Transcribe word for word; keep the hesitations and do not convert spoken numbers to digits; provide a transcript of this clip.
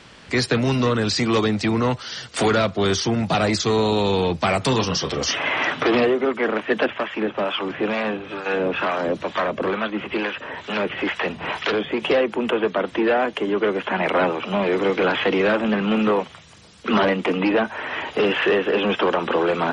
que este mundo en el siglo veintiuno fuera pues un paraíso para todos nosotros? Pues mira, yo creo que recetas fáciles para soluciones, eh, o sea, para problemas difíciles no existen, pero sí que hay puntos de partida que yo creo que están errados, ¿no? Yo creo que la seriedad en el mundo malentendida es, es, es nuestro gran problema.